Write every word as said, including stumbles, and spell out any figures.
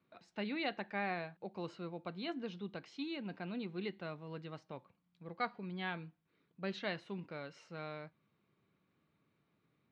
Стою я такая около своего подъезда, жду такси накануне вылета в Владивосток. В руках у меня большая сумка с